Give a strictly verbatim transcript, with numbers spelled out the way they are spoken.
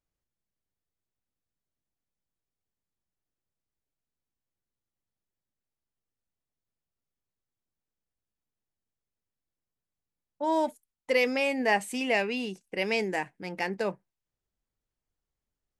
Uf, tremenda, sí la vi, tremenda, me encantó.